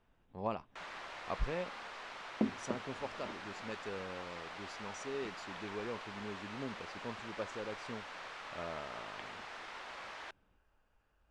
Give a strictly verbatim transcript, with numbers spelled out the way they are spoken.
Voilà. Après, c'est inconfortable de se mettre, euh, de se lancer et de se dévoiler entre guillemets aux yeux du monde, parce que quand tu veux passer à l'action, euh,